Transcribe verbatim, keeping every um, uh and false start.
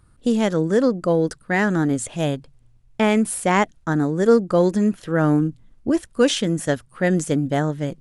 He had a little gold crown on his head and sat on a little golden throne with cushions of crimson velvet.